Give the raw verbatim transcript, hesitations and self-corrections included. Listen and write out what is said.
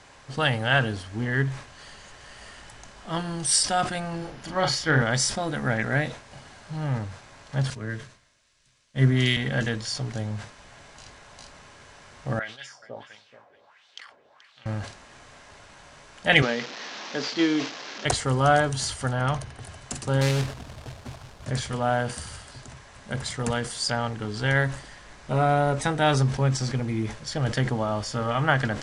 playing. That is weird. Um, stopping thruster. I spelled it right, right? Hmm, that's weird. Maybe I did something, or I missed something. Hmm. Anyway, let's do extra lives for now. Play extra life. Extra life sound goes there. Uh, ten thousand points is gonna be. It's gonna take a while, so I'm not gonna